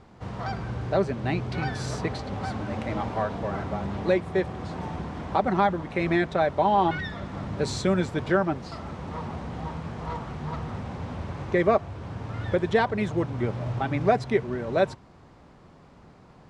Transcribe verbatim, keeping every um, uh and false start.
That was in nineteen sixties when they came out hardcore anti-bomb. Late fifties. Oppenheimer became anti-bomb as soon as the Germans gave up. But the Japanese wouldn't give up. I mean, let's get real. Let's